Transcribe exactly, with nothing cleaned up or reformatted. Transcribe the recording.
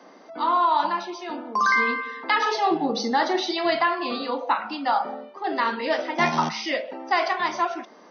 哦，纳税信用补评，纳税信用补评呢，就是因为当年有法定的困难，没有参加考试，在障碍消除